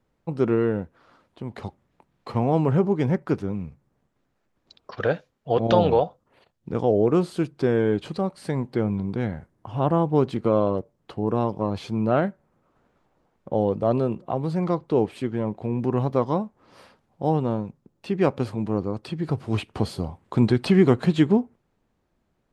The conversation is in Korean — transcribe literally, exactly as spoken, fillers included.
들을 좀 격, 경험을 해보긴 했거든. 그래? 어떤 어, 거? 내가 어렸을 때 초등학생 때였는데 할아버지가 돌아가신 날, 어, 나는 아무 생각도 없이 그냥 공부를 하다가, 어, 난 티비 앞에서 공부를 하다가 티비가 보고 싶었어. 근데 티비가 켜지고